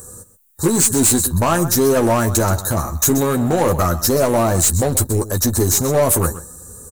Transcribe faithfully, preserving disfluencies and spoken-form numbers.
Please visit my J L I dot com to learn more about J L I's multiple educational offerings.